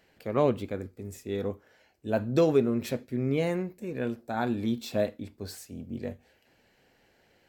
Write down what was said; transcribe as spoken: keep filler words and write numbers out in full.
archeologica del pensiero. Laddove non c'è più niente, in realtà lì c'è il possibile.